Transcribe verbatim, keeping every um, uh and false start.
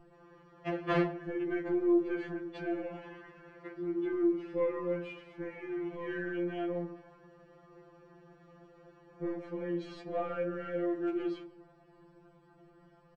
Hopefully slide right over this